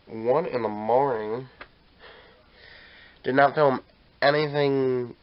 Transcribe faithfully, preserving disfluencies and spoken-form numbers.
one in the morning. Did not film anything